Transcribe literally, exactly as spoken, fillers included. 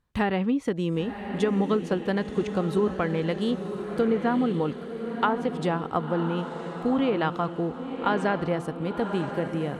اٹھارہویں صدی میں جب مغل سلطنت کچھ کمزور پڑنے لگی تو نظام الملک آصف جاہ اول نے پورے علاقہ کو آزاد ریاست میں تبدیل کر دیا۔